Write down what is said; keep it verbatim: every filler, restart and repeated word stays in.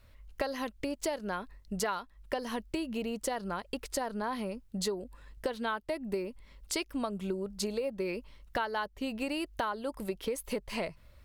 ਕਲਹੱਟੀ ਝਰਨਾ ਜਾਂ ਕਲਹੱਟੀ-ਗਿਰੀ ਝਰਨਾ ਇੱਕ ਝਰਨਾ ਹੈ ਜੋ ਕਰਨਾਟਕ ਦੇ ਚਿਕਮਗਲੂਰ ਜ਼ਿਲ੍ਹੇ ਦੇ ਕਾਲਾਥੀਗਿਰੀ ਤਾਲੁਕ ਵਿਖੇ ਸਥਿਤ ਹੈ।